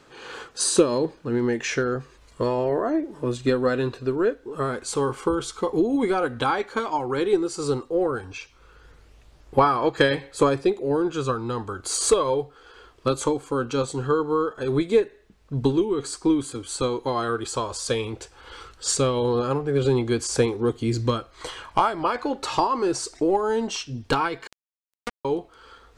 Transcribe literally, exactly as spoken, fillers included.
So let me make sure. All right, let's get right into the rip. All right, so our first card. Ooh, we got a die cut already, and this is an orange. Wow, okay. So I think oranges are numbered. So let's hope for a Justin Herbert. We get blue exclusive. So, oh, I already saw a Saint. So I don't think there's any good Saint rookies. But all right, Michael Thomas orange die cut.